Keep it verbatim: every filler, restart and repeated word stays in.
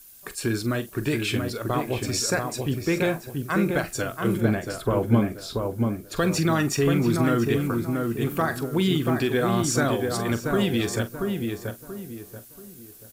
Marketers make predictions about what is set to be bigger and better over the next twelve months. twenty nineteen was no different. In fact, we even did it ourselves in a previous episode.